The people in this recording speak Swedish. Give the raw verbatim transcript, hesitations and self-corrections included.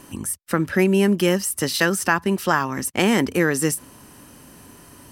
From premium gifts to show-stopping flowers and irresistible